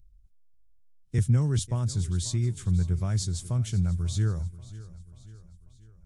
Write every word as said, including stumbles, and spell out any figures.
If no response is received from the device's function number zero,